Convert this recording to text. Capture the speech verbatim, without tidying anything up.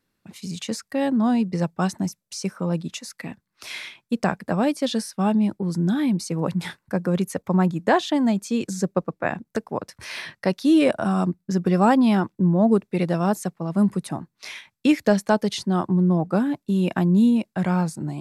физическая, но и безопасность психологическая. Итак, давайте же с вами узнаем сегодня, как говорится, помоги Даше найти зэ пэ пэ пэ. Так вот, какие э, заболевания могут передаваться половым путем? Их достаточно много, и они разные.